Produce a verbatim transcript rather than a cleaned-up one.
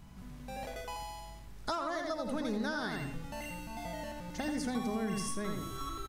Alright, level twenty-nine! Transi is trying to learn to sing.